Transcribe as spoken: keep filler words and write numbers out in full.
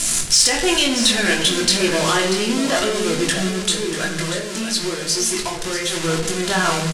Stepping in turn to the table, I leaned over between the two and read these words as the operator wrote them down.